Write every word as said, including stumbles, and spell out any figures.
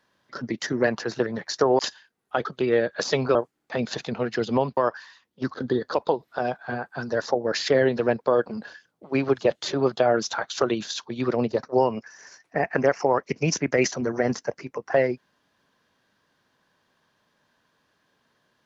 could be two renters living next door. I could be a, a single paying fifteen hundred euros a month, or you could be a couple uh, uh, and therefore we're sharing the rent burden. We would get two of Darrell's tax reliefs where you would only get one. Uh, and therefore it needs to be based on the rent that people pay.